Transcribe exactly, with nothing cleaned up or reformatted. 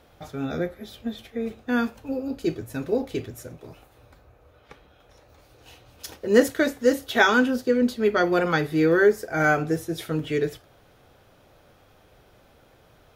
Also another Christmas tree. No, we'll, we'll keep it simple. We'll keep it simple. And this this challenge was given to me by one of my viewers. Um, this is from Judith.